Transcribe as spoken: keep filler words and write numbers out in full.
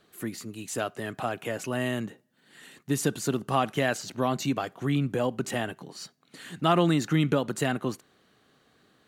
Freaks and geeks out there in podcast land. This episode of the podcast is brought to you by Greenbelt Botanicals. Not only is Greenbelt Botanicals